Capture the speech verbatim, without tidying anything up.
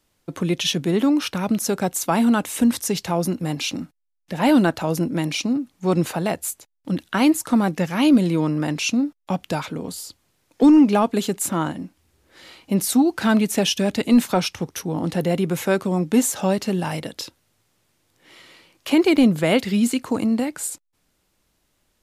Für politische Bildung starben ca. zweihundertfünfzigtausend Menschen. dreihunderttausend Menschen wurden verletzt und eins Komma drei Millionen Menschen obdachlos. Unglaubliche Zahlen. Hinzu kam die zerstörte Infrastruktur, unter der die Bevölkerung bis heute leidet. Kennt ihr den Weltrisikoindex?